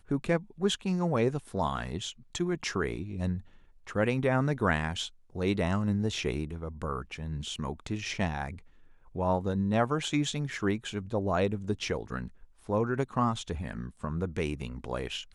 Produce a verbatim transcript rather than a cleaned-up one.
who kept whisking away the flies to a tree and, treading down the grass, lay down in the shade of a birch and smoked his shag, while the never-ceasing shrieks of delight of the children floated across to him from the bathing place.